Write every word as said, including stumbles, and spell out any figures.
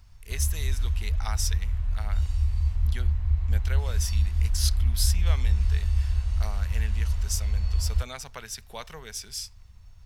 Este es lo que hace, uh, yo me atrevo a decir, exclusivamente uh, en el Viejo Testamento. Satanás aparece cuatro veces